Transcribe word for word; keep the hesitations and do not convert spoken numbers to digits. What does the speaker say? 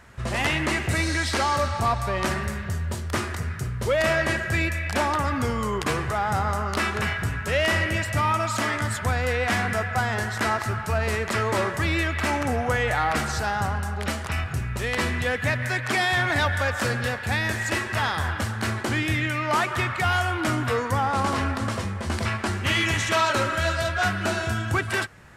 And your fingers started popping. Well, your feet wanna move around. Then you start to swing and sway, and the band starts to play to a real cool way out sound. Then you get the can't help it, and you can't sit down. Feel like you gotta move around. Need a shot of rhythm and blues.